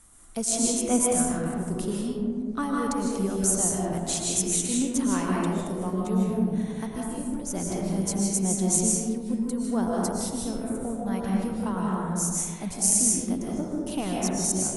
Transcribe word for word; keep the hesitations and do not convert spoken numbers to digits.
As she is destined for the king, I would have you observe that she is extremely tired of the long journey, and before presenting her to His Majesty, you would do well to keep her a fortnight in your apartments, and to see that a little care is bestowed